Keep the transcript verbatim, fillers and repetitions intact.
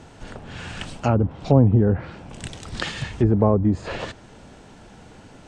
uh, the point here is about this